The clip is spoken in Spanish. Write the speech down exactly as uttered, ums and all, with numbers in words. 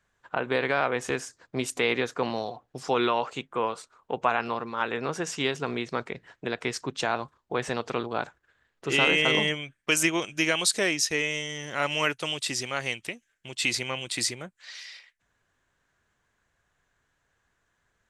alberga a veces misterios como ufológicos o paranormales. No sé si es la misma que de la que he escuchado o es en otro lugar. ¿Tú sabes algo? Em, pues digo, digamos que ahí se ha muerto muchísima gente, muchísima, muchísima.